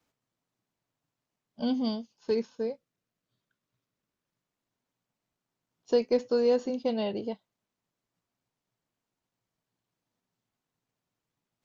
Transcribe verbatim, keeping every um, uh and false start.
Ujú, sí, sí. Sé que estudias ingeniería.